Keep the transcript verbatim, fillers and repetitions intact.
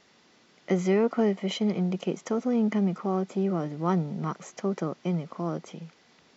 A zero coefficient indicates total income equality while one marks total inequality